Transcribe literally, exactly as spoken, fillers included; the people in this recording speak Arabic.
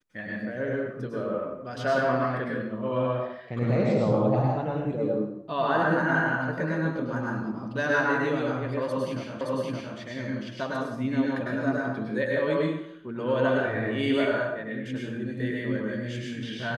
يعني فاهم بتبقى بعشقها معاك كده ان هو كانت عشرة والله، أنا كتير أوي. اه انا انا أنا فاكر ان انا كنت مع مع- طلعنا اعدادي ولا حاجه، خلاص مش خلاص مش مش هي- مش هتعرف تدينا والكلام ده، انا كنت متضايق قوي، واللي هو لا يعني ايه بقى، يعني ايه مش هتدينا تاني، ويعني ايه مش مش